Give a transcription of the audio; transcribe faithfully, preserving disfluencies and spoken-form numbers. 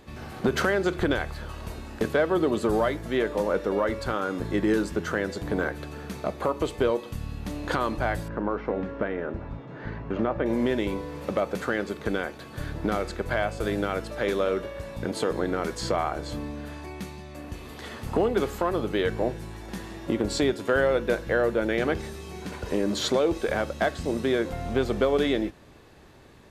The Transit Connect. If ever there was the right vehicle at the right time, it is the Transit Connect. A purpose-built, compact commercial van. There's nothing mini about the Transit Connect. Not its capacity, not its payload, and certainly not its size. Going to the front of the vehicle, you can see it's very aerodynamic and sloped, to have excellent visibility, and